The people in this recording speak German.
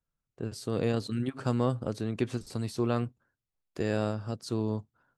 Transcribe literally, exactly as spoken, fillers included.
Der ist so eher so ein Newcomer, also den gibt's jetzt noch nicht so lang. Der hat so